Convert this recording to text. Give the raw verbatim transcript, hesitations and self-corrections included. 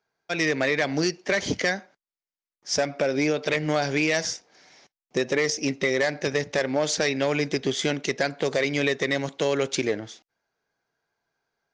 y de manera muy trágica se han perdido tres nuevas vidas de tres integrantes de esta hermosa y noble institución que tanto cariño le tenemos todos los chilenos.